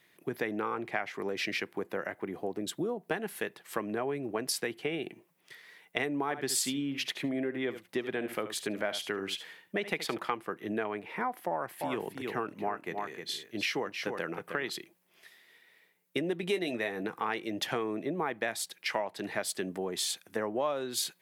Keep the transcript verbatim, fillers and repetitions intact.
with a non-cash relationship with their equity holdings will benefit from knowing whence they came. And my besieged community of dividend-focused investors may take some comfort in knowing how far afield the current market is. In short, that they're not crazy. In the beginning, then, I intone in my best Charlton Heston voice, there was